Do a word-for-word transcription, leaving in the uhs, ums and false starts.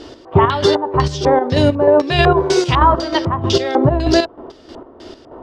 Cows in the pasture, moo, moo, moo. Cows in the pasture, moo, moo.